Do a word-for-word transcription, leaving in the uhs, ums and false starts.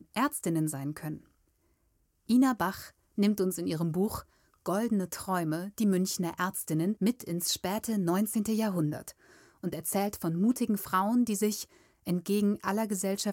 Ärztinnen sein können. Ina Bach nimmt uns in ihrem Buch »Goldene Träume, die Münchner Ärztinnen« mit ins späte neunzehnte Jahrhundert und erzählt von mutigen Frauen, die sich, entgegen aller gesellschaftlichen